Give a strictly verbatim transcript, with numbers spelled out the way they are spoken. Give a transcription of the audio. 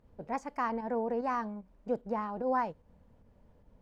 ราชการรู้หรือยังหยุดยาวด้วย